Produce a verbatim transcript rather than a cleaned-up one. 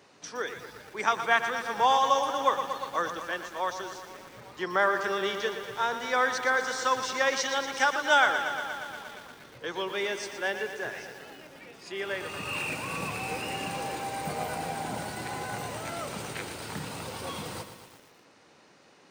Tree, we have veterans from all over the world. Irish Defence Forces, the American Legion, and the Irish Guards Association and the Cabinary. It will be a splendid day. See you later.